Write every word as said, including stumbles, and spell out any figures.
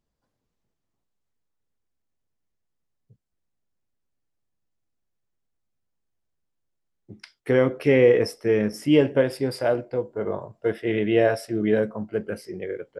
Creo que, este, sí, el precio es alto, pero preferiría si hubiera completa sin libertad.